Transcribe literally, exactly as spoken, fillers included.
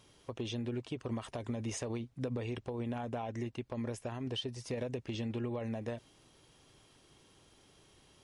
په پیژندلو کې پرمختګ نه دی سوی. د بهیر په وینا د عدلي طب په مرسته هم د ښځې څېره د پیژندلو وړ نه ده.